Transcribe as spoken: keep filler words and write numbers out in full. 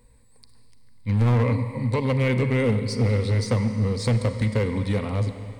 No, podľa mňa je dobré, že sa sem tam pýtajú ľudia nás,